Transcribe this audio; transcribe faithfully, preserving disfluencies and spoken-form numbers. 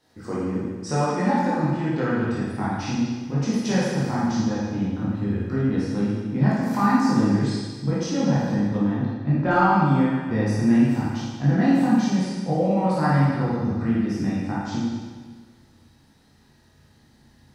for you. So you have the compute derivative function, which is just the function that we computed previously. You have the find cylinders, which you'll have to implement. And down here, there's the main function. And the main function is almost identical to the previous main function.